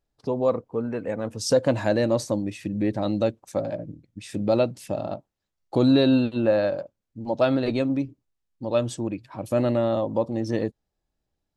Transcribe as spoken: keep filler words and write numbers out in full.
اكتوبر كل ال- يعني انا في السكن حاليا اصلا مش في البيت عندك، فيعني مش في البلد، فكل ال- المطاعم اللي جنبي مطاعم سوري، حرفيا انا بطني زهقت